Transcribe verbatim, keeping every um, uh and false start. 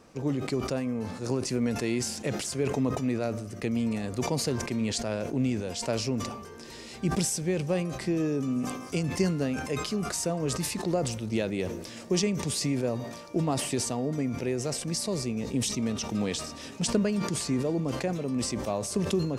O orgulho que eu tenho relativamente a isso é perceber como a comunidade de Caminha, do Concelho de Caminha está unida, está junta. E perceber bem que entendem aquilo que são as dificuldades do dia-a-dia. Hoje é impossível uma associação ou uma empresa assumir sozinha investimentos como este, mas também é impossível uma Câmara Municipal, sobretudo uma